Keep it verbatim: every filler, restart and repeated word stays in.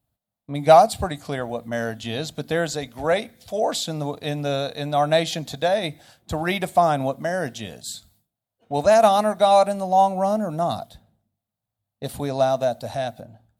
I mean, God's pretty clear what marriage is, but there's a great force in the in the in our nation today to redefine what marriage is. Will that honor God in the long run or not, if we allow that to happen?